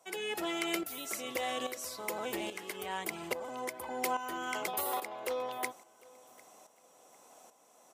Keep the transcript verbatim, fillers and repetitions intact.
Ni bayan jisilar soyayya ne kuwa.